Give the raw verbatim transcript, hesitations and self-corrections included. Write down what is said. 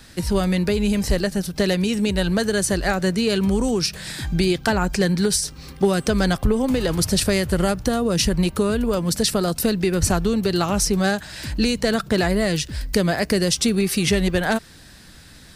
ومن بينهم ثلاثة تلاميذ من المدرسة الإعدادية المروج بقلعة لندلس، وتم نقلهم إلى مستشفيات الرابطة وشرنيكول ومستشفى الأطفال بباب سعدون بالعاصمة لتلقي العلاج. كما أكد شتيوي في جانب آخر